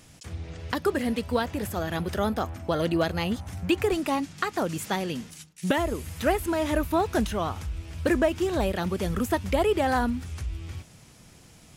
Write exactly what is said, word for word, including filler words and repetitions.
Aku berhenti khawatir soal rambut rontok, walau diwarnai, dikeringkan, atau di-styling. Baru, Tresemme Hair Fall Control. Perbaiki helai rambut yang rusak dari dalam.